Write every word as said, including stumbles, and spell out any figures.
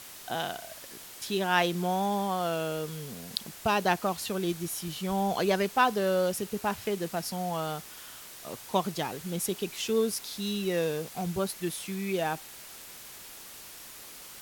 euh, tiraillement, euh, pas d'accord sur les décisions. Il y avait pas de, c'était pas fait de façon euh, euh, cordiale, mais c'est quelque chose qui, euh, on bosse dessus et